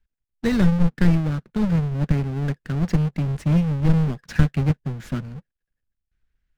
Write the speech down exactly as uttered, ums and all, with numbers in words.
呢兩個計劃都係我哋努力糾正電子語音落差嘅一部分。